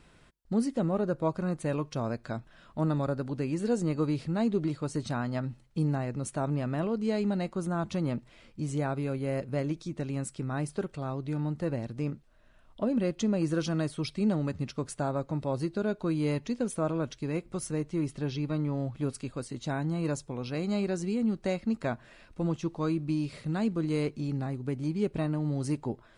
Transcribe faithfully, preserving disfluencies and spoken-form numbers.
Muzika mora da pokrene celog čoveka. Ona mora da bude izraz njegovih najdubljih osjećanja i najjednostavnija melodija ima neko značenje, izjavio je veliki italijanski majstor Claudio Monteverdi. Ovim rečima izražena je suština umetničkog stava kompozitora koji je čitav stvaralački vek posvetio istraživanju ljudskih osjećanja i raspoloženja i razvijanju tehnika pomoću koji bi ih najbolje i najubedljivije preneo u muziku,